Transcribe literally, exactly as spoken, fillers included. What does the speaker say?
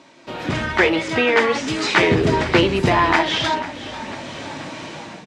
Britney Spears to Baby Bash.